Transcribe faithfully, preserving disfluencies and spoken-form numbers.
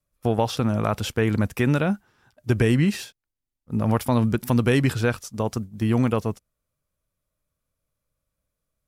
volwassenen laten spelen met kinderen. De baby's. En dan wordt van de, van de baby gezegd dat de, de jongen dat dat